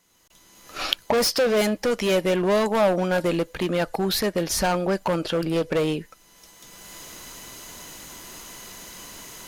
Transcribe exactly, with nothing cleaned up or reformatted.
Questo evento diede luogo a una delle prime accuse del sangue contro gli ebrei.